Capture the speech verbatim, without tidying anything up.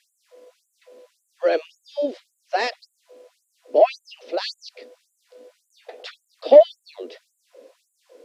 Remove that boiling flask. Too cold.